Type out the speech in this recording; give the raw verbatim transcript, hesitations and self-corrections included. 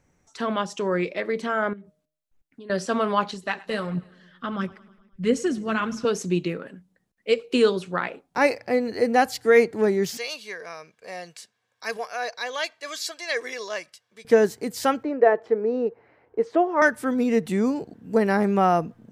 tell my story. Every time, you know, someone watches that film, I'm like, this is what I'm supposed to be doing. It feels right. I and, and that's great what you're saying here. Um, and I want I, I like there was something I really liked because it's something that to me it's so hard for me to do when I'm uh,